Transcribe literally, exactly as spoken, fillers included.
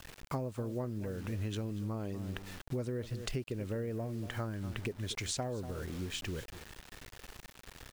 Oliver wondered in his own mind whether it had taken a very long time to get Mister Sowerberry used to it.